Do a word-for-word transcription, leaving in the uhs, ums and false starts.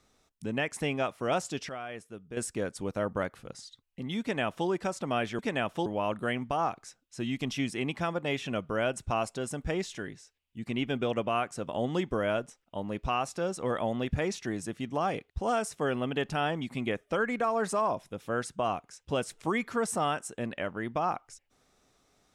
The next thing up for us to try is the biscuits with our breakfast. And you can now fully customize your you can now full wild grain box, so you can choose any combination of breads, pastas, and pastries. You can even build a box of only breads, only pastas, or only pastries if you'd like. Plus, for a limited time, you can get thirty dollars off the first box, plus free croissants in every box.